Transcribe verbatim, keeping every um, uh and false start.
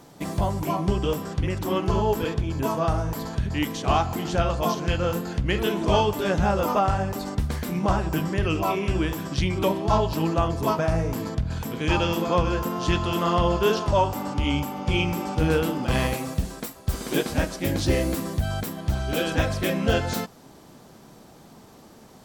Ik van die moeder met geloven in de waard. Ik zag mezelf als ridder met een grote hellebaard. Maar de middeleeuwen zien toch al zo lang voorbij. Ridder worden zit er nou dus ook niet in voor mij. Het heeft geen zin, het heeft geen nut.